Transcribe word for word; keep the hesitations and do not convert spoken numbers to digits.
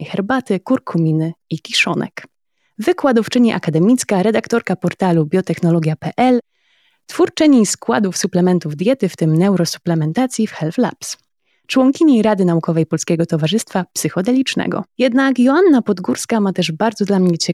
herbaty, kurkuminy i kiszonek. Wykładowczyni akademicka, redaktorka portalu biotechnologia kropka p l, twórczyni składów suplementów diety, w tym neurosuplementacji w Health Labs. Członkini Rady Naukowej Polskiego Towarzystwa Psychodelicznego. Jednak Joanna Podgórska ma też bardzo dla mnie ciekawe